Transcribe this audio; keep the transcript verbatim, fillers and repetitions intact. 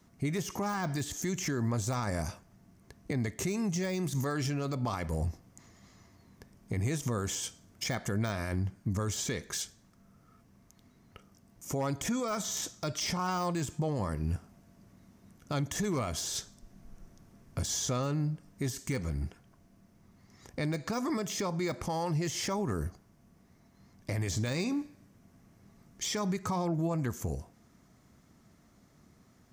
He described this future Messiah in the King James Version of the Bible in his verse, chapter nine, verse six. For unto us a child is born, unto us a son is given, and the government shall be upon his shoulder, and his name shall be called Wonderful,